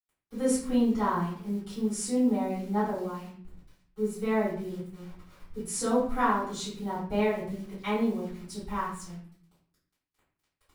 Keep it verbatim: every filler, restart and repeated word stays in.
This queen died, and the king soon married another wife, who was very beautiful, but so proud that she could not bear to think that anyone could surpass her.